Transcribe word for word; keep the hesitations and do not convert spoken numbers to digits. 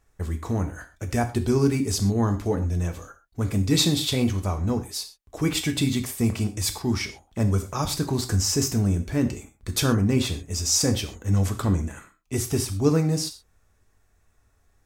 every corner. Adaptability is more important than ever. When conditions change without notice, quick strategic thinking is crucial. And with obstacles consistently impending, determination is essential in overcoming them. It's this willingness